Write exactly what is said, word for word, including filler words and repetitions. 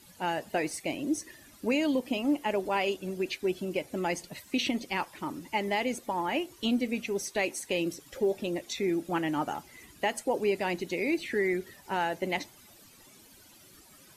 uh, those schemes, we're looking at a way in which we can get the most efficient outcome, and that is by individual state schemes talking to one another. That's what we are going to do through uh, the National